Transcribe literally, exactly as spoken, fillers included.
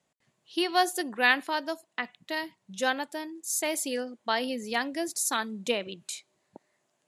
He was the grandfather of actor Jonathan Cecil by his youngest son David.